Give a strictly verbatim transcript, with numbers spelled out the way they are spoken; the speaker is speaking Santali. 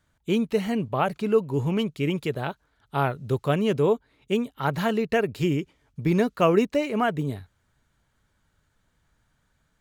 ᱤᱧ ᱛᱮᱦᱮᱧ ᱵᱟᱨ ᱠᱤᱞᱳ ᱜᱩᱦᱩᱢᱤᱧ ᱠᱤᱨᱤᱧ ᱠᱮᱫᱟ ᱟᱨ ᱫᱳᱠᱟᱱᱤᱭᱟᱹ ᱫᱚ ᱤᱧ ᱟᱫᱷᱟ ᱞᱤᱴᱟᱨ ᱜᱷᱤ ᱵᱤᱱᱟᱹ ᱠᱟᱹᱣᱰᱤ ᱛᱮᱭ ᱮᱢᱟᱫᱤᱧᱟ ᱾